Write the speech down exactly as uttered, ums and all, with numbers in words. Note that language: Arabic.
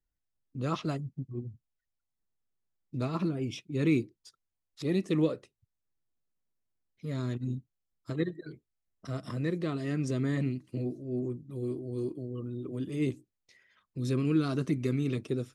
ده احلى عيش. ده احلى عيش، يا ريت. يا ريت الوقت يعني. هنرجع هنرجع لايام زمان و... و... و... و... والايه، وزي ما نقول العادات الجميله كده.